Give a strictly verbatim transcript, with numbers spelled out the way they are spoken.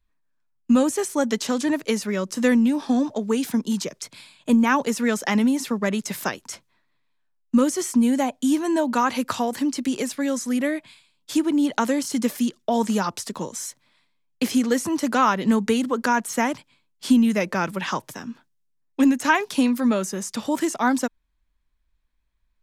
Moses led the children of Israel to their new home away from Egypt, and now Israel's enemies were ready to fight. Moses knew that even though God had called him to be Israel's leader, he would need others to defeat all the obstacles. If he listened to God and obeyed what God said, he knew that God would help them. When the time came for Moses to hold his arms up